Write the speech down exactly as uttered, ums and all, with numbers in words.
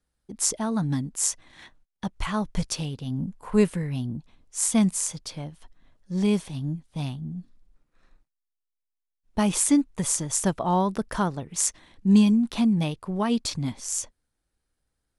its elements, a palpitating, quivering, sensitive, living thing. By synthesis of all the colors, men can make whiteness.